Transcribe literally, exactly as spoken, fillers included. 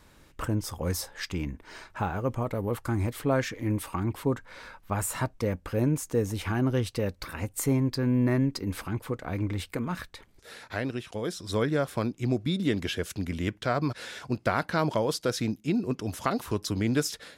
Prinz Reuß stehen. H R-Reporter Wolfgang Hetfleisch in Frankfurt. Was hat der Prinz, der sich Heinrich der Dreizehnte nennt, in Frankfurt eigentlich gemacht? Heinrich Reuß soll ja von Immobiliengeschäften gelebt haben. Und da kam raus, dass ihn in und um Frankfurt zumindest